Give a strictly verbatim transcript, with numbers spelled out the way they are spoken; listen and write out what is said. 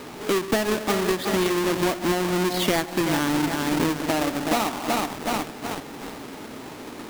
a better understanding of what Romans chapter nine is all about.